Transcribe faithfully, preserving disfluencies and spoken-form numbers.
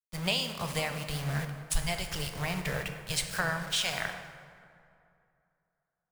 The name of their redeemer, phonetically rendered, is Kerm Cher.